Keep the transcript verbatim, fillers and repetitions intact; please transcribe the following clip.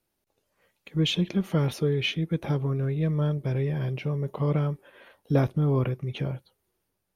که به شکل فرسایشی به توانایی من برای انجام کارم لطمه وارد میکرد.